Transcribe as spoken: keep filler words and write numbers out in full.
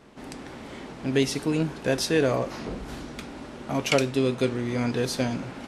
And basically, that's it. I'll, I'll try to do a good review on this, and